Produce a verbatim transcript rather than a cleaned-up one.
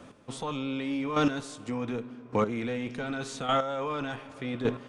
نصلي ونسجد وإليك نسعى ونحفد